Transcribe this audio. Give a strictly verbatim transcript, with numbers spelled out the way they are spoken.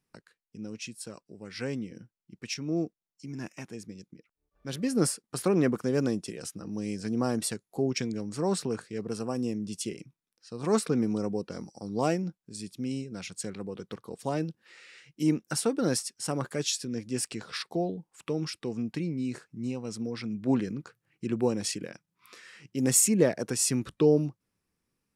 так, и научиться уважению, и почему именно это изменит мир. Наш бизнес построен необыкновенно интересно. Мы занимаемся коучингом взрослых и образованием детей. Со взрослыми мы работаем онлайн, с детьми наша цель работать только офлайн. И особенность самых качественных детских школ в том, что внутри них невозможен буллинг и любое насилие. И насилие — это симптом